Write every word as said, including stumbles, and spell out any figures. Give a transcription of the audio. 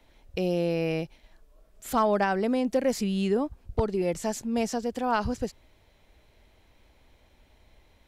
eh, favorablemente recibido por diversas mesas de trabajo, pues,